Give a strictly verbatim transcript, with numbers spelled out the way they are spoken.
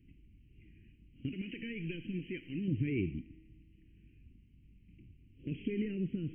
මට මතකයි එක්දාස් නවසිය අනූහය දී ඔස්ට්‍රේලියාව සහ